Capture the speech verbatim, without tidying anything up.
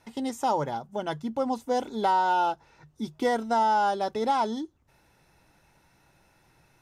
imágenes ahora. Bueno, aquí podemos ver la izquierda lateral.